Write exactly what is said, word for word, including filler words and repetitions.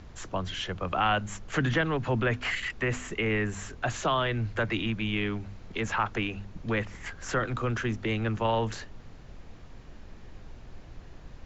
sponsorship of ads. For the general public, this is a sign that the E B U is happy with certain countries being involved